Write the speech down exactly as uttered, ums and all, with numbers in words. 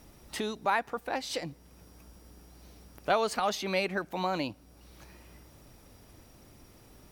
to by profession. That was how she made her money.